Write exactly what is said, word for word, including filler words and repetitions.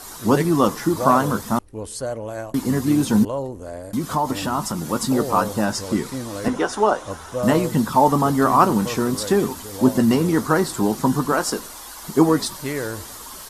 Whether you love true crime or comedy, we'll settle out interviews or below that, you call the shots on what's in your podcast queue. And guess what? Now you can call them on your auto insurance too, with the Name Your Price tool from Progressive. It works here.